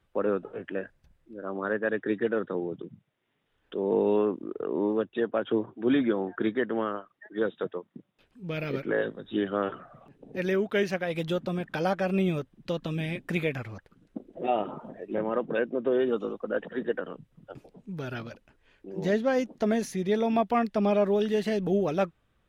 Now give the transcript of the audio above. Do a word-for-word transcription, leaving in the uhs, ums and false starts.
પડ્યો હતો, એટલે મારે ત્યારે ક્રિકેટર થવું હતું. તો વચ્ચે પાછું ભૂલી ગયો, હું ક્રિકેટમાં વ્યસ્ત હતો. બરાબર. એટલે પછી હા, એટલે એવું કહી શકાય કે જો તમે કલાકાર નહીં હોત તો તમે ક્રિકેટર હોત. હા, એટલે મારો પ્રયત્ન તો એ જ હતો, કદાચ ક્રિકેટર હોત. બરાબર. જયેશભાઈ, તમે સિરિયલોમાં પણ તમારા રોલ જે છે બહુ અલગ